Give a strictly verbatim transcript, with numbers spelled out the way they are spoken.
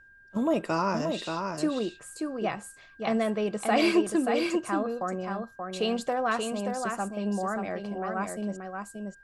Oh my gosh. Oh my gosh. Two weeks. Two weeks. Yes. yes. And then they decided, then they decided to, move to, California, to California, change their last change names their last to something names more to something American. More my last American. name is my last name is